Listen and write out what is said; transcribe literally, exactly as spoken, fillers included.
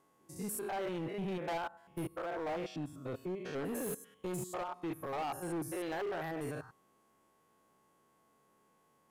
dissipating, thinking about his revelations of the future. And this is instructive for us, as we see Abraham is a